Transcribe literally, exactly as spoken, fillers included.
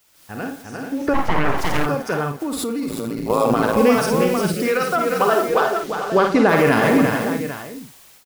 हैन स्कुटर चलाउ स्कुटर चलाउ कुसुली सुली ओ मलाई कुनै कुनै तेरा त मलाई वाकी लागेर आयो नि